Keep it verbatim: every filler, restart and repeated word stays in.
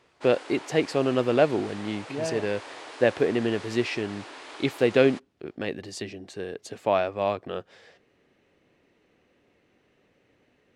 But it takes on another level when you consider yeah. they're putting him in a position, if they don't make the decision to, to fire Wagner,